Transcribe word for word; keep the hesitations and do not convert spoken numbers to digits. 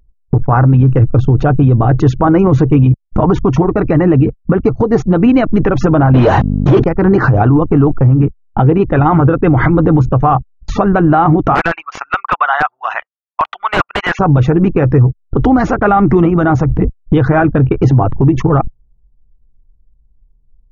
तो फार ने यह कहकर सोचा कि यह बात चिस्पा नहीं हो सकेगी, तो अब इसको छोड़कर कहने लगे बल्कि खुद इस नबी ने अपनी तरफ से बना लिया है। ये कहकर इन्हें ख्याल हुआ कि लोग कहेंगे अगर ये कलाम हजरत मोहम्मद मुस्तफ़ा सल्लल्लाहु तआला अलैहि वसल्लम का बनाया हुआ है और तुम उन्हें अपने जैसा बशर भी कहते हो, तो तुम ऐसा कलाम क्यों नहीं बना सकते। ये ख्याल करके इस बात को भी छोड़ा।